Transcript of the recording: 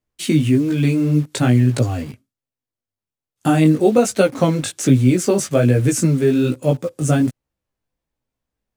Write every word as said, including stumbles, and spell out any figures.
Jüngling Teil drei. Ein Oberster kommt zu Jesus, weil er wissen will, ob sein